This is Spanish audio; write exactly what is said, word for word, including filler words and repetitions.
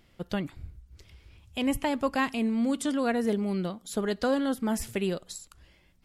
otoño. En esta época, en muchos lugares del mundo, sobre todo en los más fríos,